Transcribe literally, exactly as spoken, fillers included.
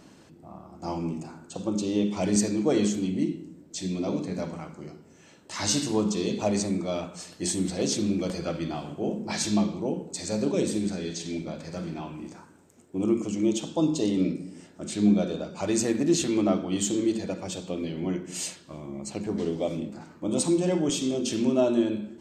어, 나옵니다. 첫 번째에 바리새인과 예수님이 질문하고 대답을 하고요. 다시 두 번째에 바리새인과 예수님 사이의 질문과 대답이 나오고 마지막으로 제자들과 예수님 사이의 질문과 대답이 나옵니다. 오늘은 그 중에 첫 번째인 질문과 대답, 바리새인들이 질문하고 예수님이 대답하셨던 내용을 어, 살펴보려고 합니다. 먼저 삼 절에 보시면 질문하는